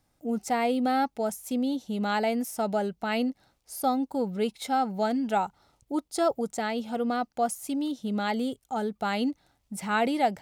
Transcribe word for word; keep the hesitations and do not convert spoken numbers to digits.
उचाइमा पश्चिमी Himalayan subalpine शङ्कुवृक्ष वन र उच्च उचाइहरूमा पश्चिमी हिमाली अल्पाइन झाडी र